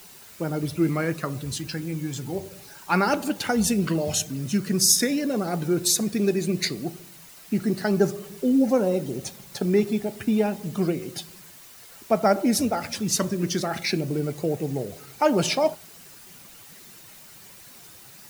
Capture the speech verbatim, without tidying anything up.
when I was doing my accountancy training years ago. An advertising gloss means you can say in an advert something that isn't true. You can kind of over-egg it to make it appear great. But that isn't actually something which is actionable in a court of law. I was shocked.